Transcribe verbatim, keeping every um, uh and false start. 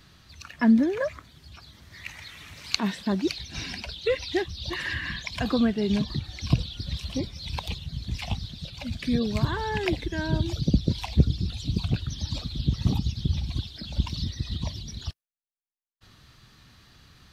Andando hasta aquí a comernos. ¿Sí? ¡Qué guay, Cram!